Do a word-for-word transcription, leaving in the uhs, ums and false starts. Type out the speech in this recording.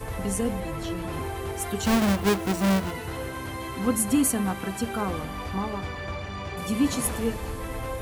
Без обид, Женя. Стучал ногой по земле. Вот здесь она протекала, мала. В девичестве